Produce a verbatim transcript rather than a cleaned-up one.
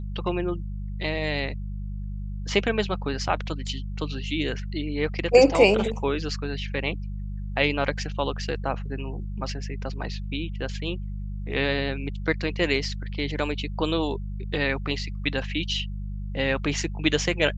tô comendo é, sempre a mesma coisa, sabe? Todo dia, todos os dias. E eu queria testar Entendo. outras coisas, coisas diferentes. Aí na hora que você falou que você tá fazendo umas receitas mais fit, assim, é, me despertou interesse. Porque geralmente quando é, eu penso em comida fit, é, eu penso em comida sem, gra-